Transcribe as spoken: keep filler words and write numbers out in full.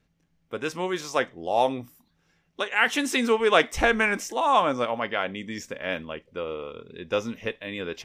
But this movie's just like long, like action scenes will be like ten minutes long. And it's like, oh my god, I need these to end. Like the it doesn't hit any of the